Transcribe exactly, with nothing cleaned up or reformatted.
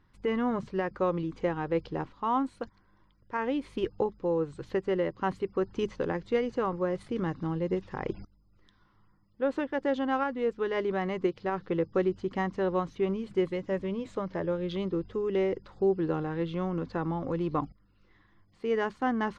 dénonce l'accord militaire avec la France. Paris s'y oppose. C'étaient les principaux titres de l'actualité. En voici maintenant les détails. Le secrétaire général du Hezbollah libanais déclare que les politiques interventionnistes des États-Unis sont à l'origine de tous les troubles dans la région, notamment au Liban. Syed Hassan Nasrallah